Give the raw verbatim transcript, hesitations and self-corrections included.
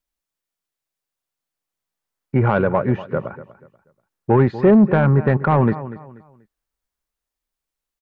Ihaileva ystävä. Voi sentään miten kaunis.